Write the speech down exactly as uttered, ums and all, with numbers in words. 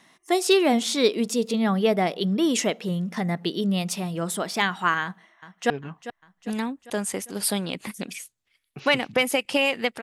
分析人士预计金融业的盈利水平可能比一年前有所下滑。No, entonces lo soñé. Bueno, pensé que de